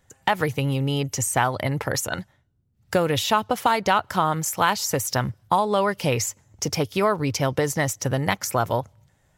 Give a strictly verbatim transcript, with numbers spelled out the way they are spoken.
Everything you need to sell in person. Go to shopify.com slash system, all lowercase, to take your retail business to the next level